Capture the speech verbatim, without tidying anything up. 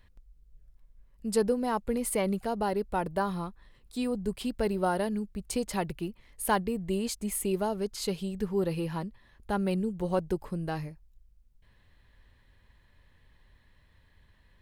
ਜਦੋਂ ਮੈਂ ਆਪਣੇ ਸੈਨਿਕਾਂ ਬਾਰੇ ਪੜ੍ਹਦਾ ਹਾਂ ਕਿ ਉਹ ਦੁਖੀ ਪਰਿਵਾਰਾਂ ਨੂੰ ਪਿੱਛੇ ਛੱਡ ਕੇ ਸਾਡੇ ਦੇਸ਼ ਦੀ ਸੇਵਾ ਵਿੱਚ ਸ਼ਹੀਦ ਹੋ ਰਹੇ ਹਨ ਤਾਂ ਮੈਨੂੰ ਬਹੁਤ ਦੁੱਖ ਹੁੰਦਾ ਹੈ।